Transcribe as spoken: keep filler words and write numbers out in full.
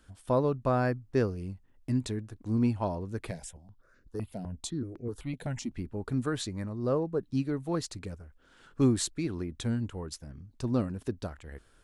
followed by Billy, entered the gloomy hall of the castle. They found two or three country people conversing in a low but eager voice together, who speedily turned towards them to learn if the doctor had